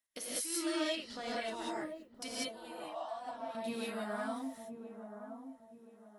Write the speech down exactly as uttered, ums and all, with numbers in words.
It's too late, play my part. Did you even know?